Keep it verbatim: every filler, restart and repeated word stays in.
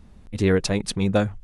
It irritates me though.